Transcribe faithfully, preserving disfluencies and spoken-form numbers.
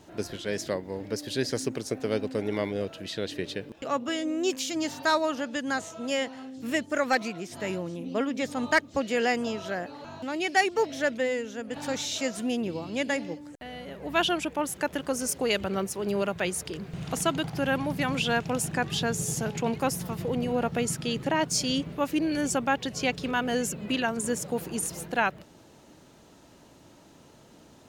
bezpieczeństwa, bo bezpieczeństwa stuprocentowego to nie mamy oczywiście na świecie. Oby nic się nie stało, żeby nas nie wyprowadzili z tej Unii, bo ludzie są tak podzieleni, że no nie daj Bóg, żeby, żeby coś się zmieniło, nie daj Bóg. Uważam, że Polska tylko zyskuje, będąc w Unii Europejskiej. Osoby, które mówią, że Polska przez członkostwo w Unii Europejskiej traci, powinny zobaczyć, jaki mamy bilans zysków i strat.